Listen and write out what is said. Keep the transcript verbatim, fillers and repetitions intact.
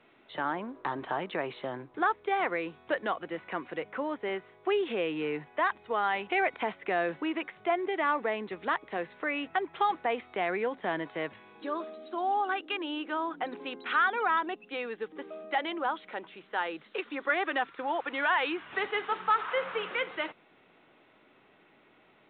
shine and hydration. Love dairy, but not the discomfort it causes? We hear you. That's why, here at Tesco, we've extended our range of lactose-free and plant-based dairy alternatives. You'll soar like an eagle and see panoramic views of the stunning Welsh countryside. If you're brave enough to open your eyes, this is the fastest seated zip